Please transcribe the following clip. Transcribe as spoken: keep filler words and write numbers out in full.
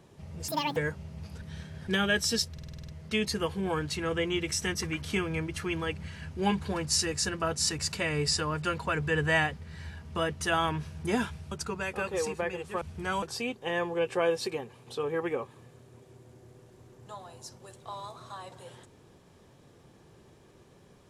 There. Now that's just due to the horns. You know, they need extensive EQing in between like one point six and about six K, so I've done quite a bit of that. But um, yeah, let's go back up okay, and see if we made it different. Now let's see it, and we're going to try this again. So here we go. Noise with all high bits.